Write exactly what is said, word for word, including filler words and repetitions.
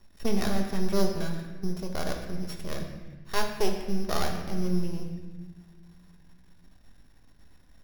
Saint Alexandrovna, Mitchell got up from his chair. Have faith in God and in me.